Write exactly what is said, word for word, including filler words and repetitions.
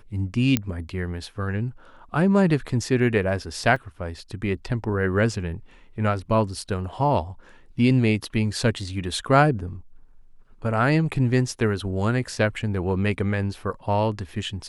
Indeed, my dear Miss Vernon, I might have considered it as a sacrifice to be a temporary resident in Osbaldistone Hall, the inmates being such as you describe them. But I am convinced there is one exception that will make amends for all deficiencies.